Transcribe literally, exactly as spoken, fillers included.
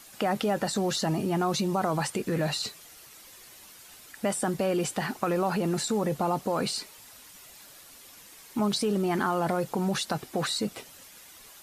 Kää kieltä suussani ja nousin varovasti ylös. Vessan peilistä oli lohjennut suuri pala pois. Mun silmien alla roikku mustat pussit.